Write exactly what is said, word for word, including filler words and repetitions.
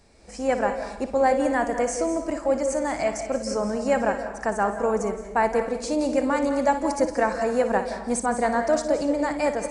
евро, и половина от этой суммы приходится на экспорт в зону евро, сказал Проди. По этой причине Германия не допустит краха евро, несмотря на то, что именно эта